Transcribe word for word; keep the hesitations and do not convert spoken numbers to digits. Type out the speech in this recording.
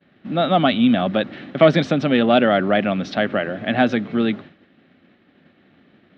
not, not my email, but if I was going to send somebody a letter, I'd write it on this typewriter, and has a really